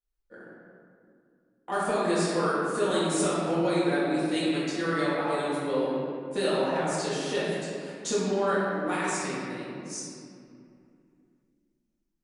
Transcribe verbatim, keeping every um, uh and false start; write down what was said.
Our focus for filling some void that we think material items will fill has to shift to more lasting things.